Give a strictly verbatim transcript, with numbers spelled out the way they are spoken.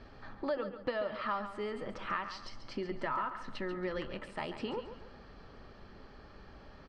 little boat houses attached to the docks, which are really exciting.